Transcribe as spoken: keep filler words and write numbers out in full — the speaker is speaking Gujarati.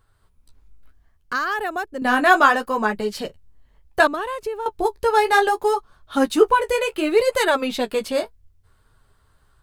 આ રમત નાના બાળકો માટે છે. તમારા જેવા પુખ્ત વયના લોકો હજુ પણ તેને કેવી રીતે રમી શકે છે?